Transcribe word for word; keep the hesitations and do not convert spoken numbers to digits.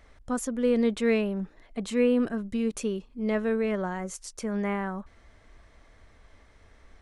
Possibly in a dream, a dream of beauty never realized till now.